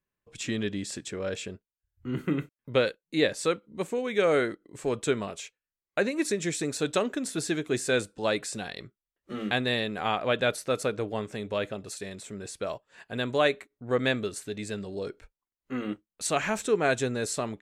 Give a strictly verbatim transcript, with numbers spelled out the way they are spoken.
opportunity situation. But yeah, so before we go forward too much, I think it's interesting. So Duncan specifically says Blake's name. Mm. And then, uh, like that's that's like the one thing Blake understands from this spell. And then Blake remembers that he's in the loop. Mm. So I have to imagine there's some